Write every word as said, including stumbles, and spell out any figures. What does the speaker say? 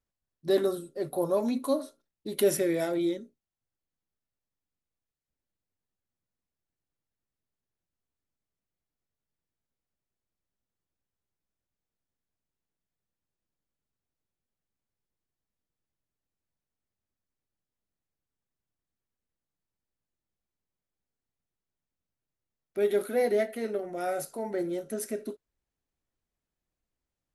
de los económicos y que se vea bien. Pues yo creería que lo más conveniente es que tú